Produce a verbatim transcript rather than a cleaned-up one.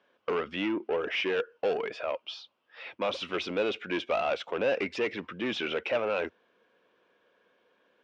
A review or a share always helps. Monsters versus Men is produced by Alex Cornett. Executive producers are Kevin I.